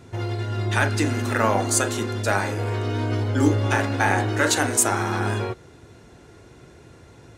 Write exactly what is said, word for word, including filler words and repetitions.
พระจึงครองสถิตใจลุแปดแปดพระชันษา